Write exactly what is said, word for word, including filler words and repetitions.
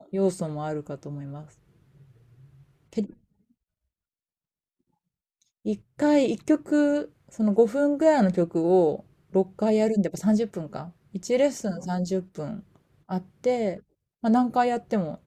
要素もあるかと思います。け一回、一曲、そのごふんぐらいの曲をろっかいやるんで、やっぱさんじゅっぷんか。いちレッスンさんじゅっぷんあって、まあ、何回やっても